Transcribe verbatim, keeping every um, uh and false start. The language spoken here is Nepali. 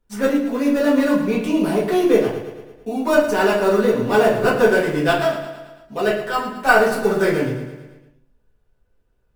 गरी कुनै बेला मेरो मिटिङ भएकै बेला उबर चालकहरूले मलाई रद्द गरिदिँदा त मलाई कम्ता रिस उठ्दैन नि।